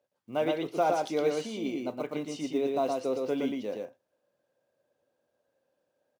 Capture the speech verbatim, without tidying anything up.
Навіть у царській Росії наприкінці дев'ятнадцятого століття